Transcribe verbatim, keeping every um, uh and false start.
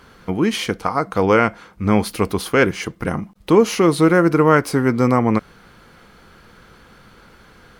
Вище, так, але не у стратосфері, щоб прямо. Тож Зоря відривається від Динамо на